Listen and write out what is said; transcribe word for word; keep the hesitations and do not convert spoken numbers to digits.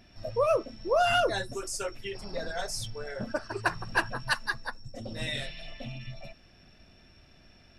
Woo! Woo! You guys look so cute together, I swear. Man.